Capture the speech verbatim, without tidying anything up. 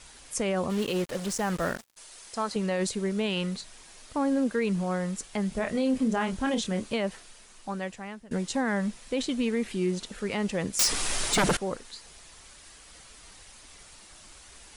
sail on the eighth of December, taunting those who remained, calling them greenhorns, and threatening condign punishment if, on their triumphant return, they should be refused free entrance to the fort.